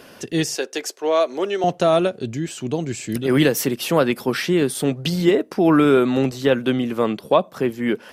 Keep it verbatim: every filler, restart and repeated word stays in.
Et cet exploit monumental du Soudan du Sud. Et oui, la sélection a décroché son billet pour le Mondial deux mille vingt-trois, prévu